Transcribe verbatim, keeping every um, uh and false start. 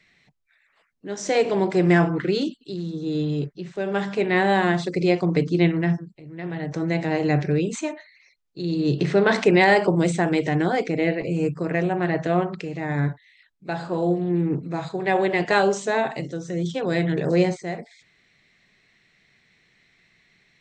No sé, como que me aburrí y, y fue más que nada, yo quería competir en una, en una maratón de acá de la provincia y, y fue más que nada como esa meta, ¿no? De querer eh, correr la maratón, que era bajo un, bajo una buena causa, entonces dije, bueno, lo voy a hacer.